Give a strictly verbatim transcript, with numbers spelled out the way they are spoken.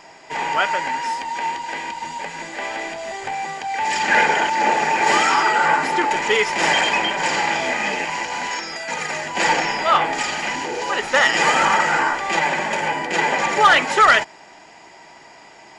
Weapons. Stupid beast. Whoa. What is that? Flying turret!